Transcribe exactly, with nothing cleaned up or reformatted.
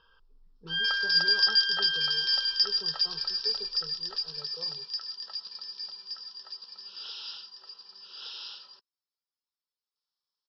Mais Victor meurt accidentellement, laissant Sam plutôt que prévu à la corne.